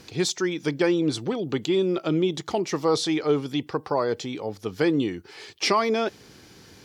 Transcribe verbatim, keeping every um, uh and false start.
History: The Games will begin amid controversy over the propriety of the venue. China